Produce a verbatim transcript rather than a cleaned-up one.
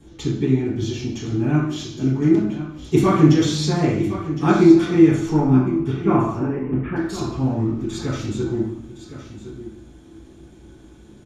to being in a position to announce an agreement. If I can just say, if I can just I've been clear from the start, and it impacts upon the discussions that we